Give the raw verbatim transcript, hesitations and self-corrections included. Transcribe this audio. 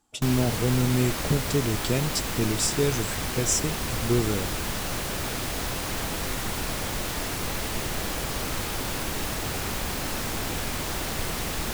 Rapidement renommé comté de Kent, et le siège fut placé à Dover.